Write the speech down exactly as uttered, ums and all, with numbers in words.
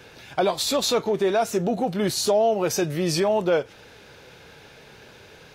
Alors, sur ce côté-là, c'est beaucoup plus sombre, cette vision de...